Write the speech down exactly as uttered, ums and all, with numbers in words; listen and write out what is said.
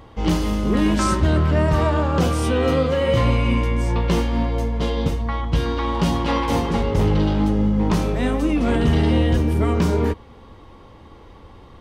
We snuck out so late, and we ran from the